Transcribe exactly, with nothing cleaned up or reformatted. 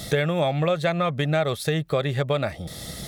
ତେଣୁ ଅମ୍ଳଜାନ ବିନା ରୋଷେଇ କରିହେବ ନାହିଁ ।